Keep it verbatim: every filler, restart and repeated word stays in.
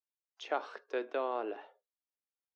Teach de Dála